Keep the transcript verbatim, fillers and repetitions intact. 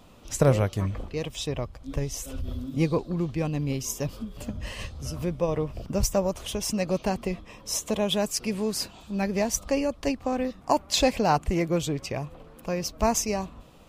strażakiem. Pierwszy rok. To jest jego ulubione miejsce z wyboru. Dostał od chrzestnego taty strażacki wóz na gwiazdkę i od tej pory, od trzech lat jego życia. To jest pasja